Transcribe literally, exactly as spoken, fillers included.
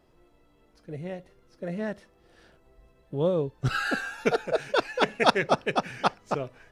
It's gonna hit. It's gonna hit. Whoa. So